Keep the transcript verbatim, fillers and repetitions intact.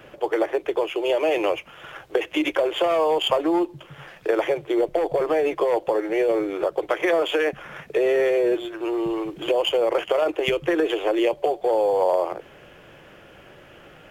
porque la gente consumía menos. Vestir y calzado, salud, eh, la gente iba poco al médico por el miedo a contagiarse, eh, los eh, restaurantes y hoteles se salía poco